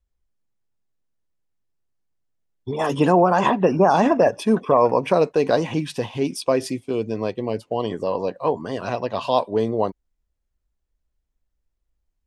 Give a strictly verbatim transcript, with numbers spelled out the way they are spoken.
Yeah, you know what? I had that. Yeah, I had that too. Problem. I'm trying to think. I used to hate spicy food. And then, like in my twenties, I was like, oh man, I had like a hot wing one.